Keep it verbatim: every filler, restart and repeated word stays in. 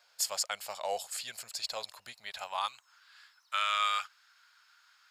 was einfach auch vierundfünfzigtausend Kubikmeter waren. Äh,